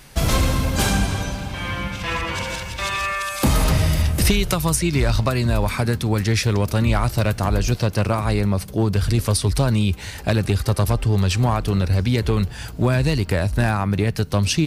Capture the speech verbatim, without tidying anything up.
في تفاصيل أخبارنا، وحدته والجيش الوطني عثرت على جثة الراعي المفقود خليفة السلطاني الذي اختطفته مجموعة إرهابية، وذلك أثناء عمليات التمشيط